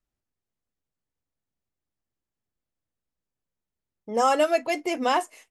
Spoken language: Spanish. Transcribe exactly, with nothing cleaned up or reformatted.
No, no me cuentes más,